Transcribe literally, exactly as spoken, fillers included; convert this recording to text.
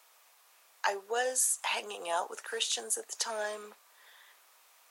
I was hanging out with Christians at the time,